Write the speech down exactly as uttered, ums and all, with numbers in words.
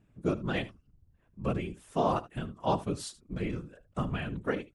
good man, but he thought an office made a man great.